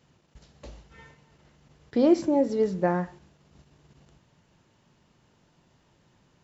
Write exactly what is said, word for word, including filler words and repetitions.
песня звезда